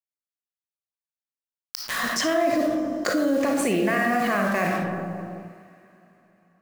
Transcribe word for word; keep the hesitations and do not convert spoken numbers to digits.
ใช่คือคือทั้งสีหน้าท่าทางการ